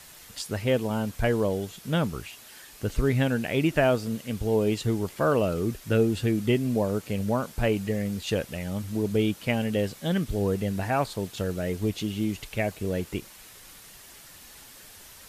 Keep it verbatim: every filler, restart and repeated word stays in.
It's the headline payrolls numbers. The three hundred eighty thousand employees who were furloughed, those who didn't work and weren't paid during the shutdown, will be counted as unemployed in the household survey, which is used to calculate the